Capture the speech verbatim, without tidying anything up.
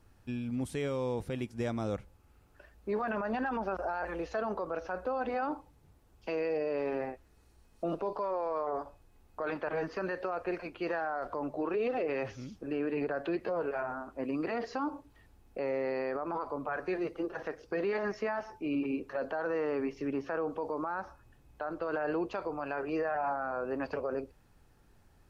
el Museo Félix de Amador? Y bueno, mañana vamos a, a realizar un conversatorio, eh, un poco con la intervención de todo aquel que quiera concurrir, es uh-huh. libre y gratuito la, el ingreso. Eh, vamos a compartir distintas experiencias y tratar de visibilizar un poco más tanto la lucha como la vida de nuestro colectivo.